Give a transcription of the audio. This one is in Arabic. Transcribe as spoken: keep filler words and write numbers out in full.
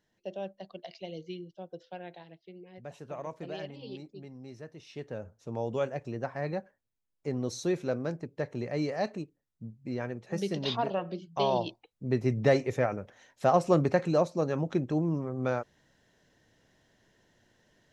انت تقعد تاكل اكله لذيذه، تقعد تتفرج على فيلم قاعد بس تحت تعرفي بقى البطانيه، من مي- رايق. من ميزات الشتاء في موضوع الاكل ده حاجه، ان الصيف لما انت بتاكلي اي اكل ب- يعني بتحس انك ب... بتتحرر، بتتضايق. اه بتتضايقي فعلا. فاصلا بتاكلي اصلا يعني ممكن تقوم